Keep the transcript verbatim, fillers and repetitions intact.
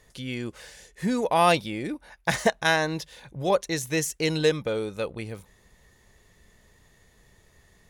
you, who are you, and what is this in limbo that we have